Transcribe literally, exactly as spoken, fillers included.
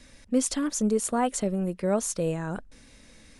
Miss Thompson dislikes having the girls stay out.